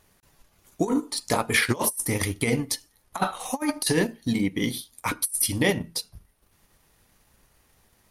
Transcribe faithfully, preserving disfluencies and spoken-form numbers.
Und da beschloss der Regent: Ab heute lebe ich abstinent.